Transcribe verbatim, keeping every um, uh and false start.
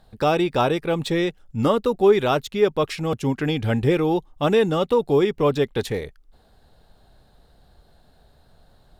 સરકારી કાર્યક્રમ છે, ન તો કોઈ રાજકીય પક્ષનો ચૂંટણી ઢંઢેરો અને ન તો કોઈ પ્રોજેક્ટ છે.